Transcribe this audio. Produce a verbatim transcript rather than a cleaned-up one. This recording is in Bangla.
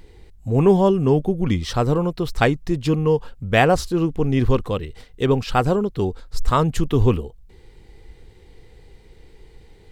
মোনোহল নৌকাগুলি সাধারণত স্থায়িত্বের জন্য ব্যালাস্টের উপর নির্ভর করে এবং সাধারণত স্থানচ্যুত হল।